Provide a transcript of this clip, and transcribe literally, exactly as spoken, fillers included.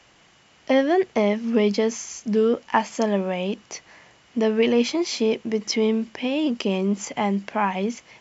even if wages do accelerate the relationship between pay gains and price